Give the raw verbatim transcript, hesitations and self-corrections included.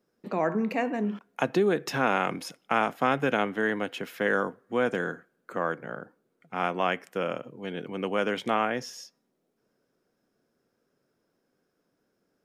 garden, Kevin? I do at times. I find that I'm very much a fair weather gardener. I like the when it, when the weather's nice.